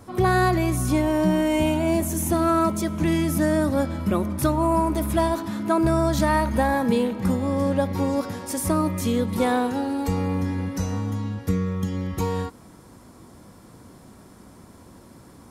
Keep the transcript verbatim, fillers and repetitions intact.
Plein les yeux et se sentir plus heureux. Plantons des fleurs dans nos jardins, mille couleurs pour se sentir bien.